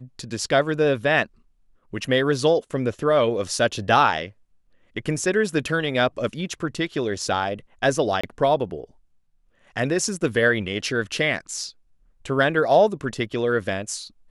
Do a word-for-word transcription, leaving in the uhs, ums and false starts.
To discover the event, which may result from the throw of such a die, it considers the turning up of each particular side as alike probable. And this is the very nature of chance, to render all the particular events